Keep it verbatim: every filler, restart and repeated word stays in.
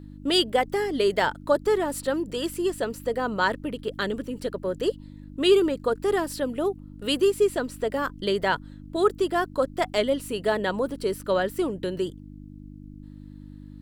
మీ గత లేదా కొత్త రాష్ట్రం దేశీయ సంస్థగా మార్పిడికి అనుమతించకపోతే, మీరు మీ కొత్త రాష్ట్రంలో విదేశీ సంస్థగా లేదా పూర్తిగా కొత్త ఎల్ఎల్సీగా నమోదు చేసుకోవాల్సి ఉంటుంది.